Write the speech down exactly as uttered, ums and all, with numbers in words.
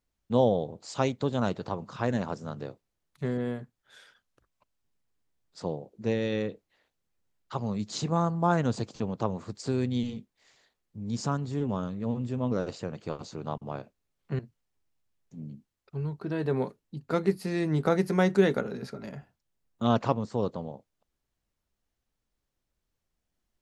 のサイトじゃないと多分買えないはずなんだよ。へえ。そう。で、多分一番前の席でも多分普通にに、さんじゅうまん、よんじゅうまんぐらいしたような気がするな、前。うん。うん。どのくらいでも、いっかげつ、にかげつまえくらいからですかね。ああ、多分そうだと思